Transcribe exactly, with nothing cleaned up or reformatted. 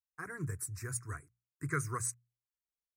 pattern that's just right, because Rust